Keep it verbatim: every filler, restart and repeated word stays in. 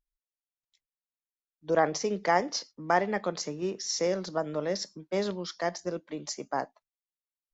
Durant cinc anys varen aconseguir ser els bandolers més buscats del Principat.